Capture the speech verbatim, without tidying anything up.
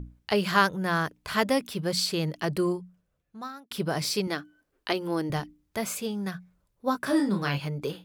ꯑꯩꯍꯥꯛꯅ ꯊꯥꯗꯈꯤꯕ ꯁꯦꯟ ꯑꯗꯨ ꯃꯥꯡꯈꯤꯕ ꯑꯁꯤꯅ ꯑꯩꯉꯣꯟꯗ ꯇꯁꯦꯡꯅ ꯋꯥꯈꯜ ꯅꯨꯡꯉꯥꯏꯍꯟꯗꯦ ꯫